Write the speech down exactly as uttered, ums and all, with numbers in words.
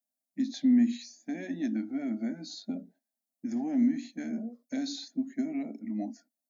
yettmektay d baba-s d wamek ad as-tuker lmut.